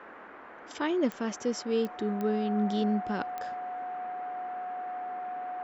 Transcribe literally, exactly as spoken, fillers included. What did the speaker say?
find the fastest way to Waringin Park